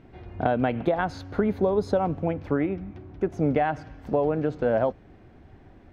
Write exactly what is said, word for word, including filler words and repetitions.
Uh, my gas pre-flow is set on point three. Get some gas flowing just to help